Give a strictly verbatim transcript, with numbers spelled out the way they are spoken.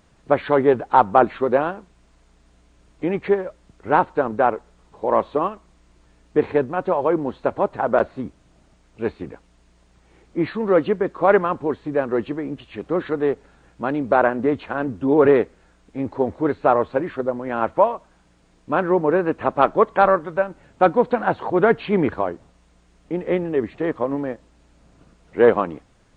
و شاید اول شدم اینی که رفتم در خراسان به خدمت آقای مصطفی طبسی رسیدم. ایشون راجع به کار من پرسیدن، راجع به اینکه چطور شده من این برنده چند دوره این کنکور سراسری شدم و این حرفا. من رو مورد تفقد قرار دادن و گفتن از خدا چی میخوای؟ این عین نوشته خانم ریحانیه.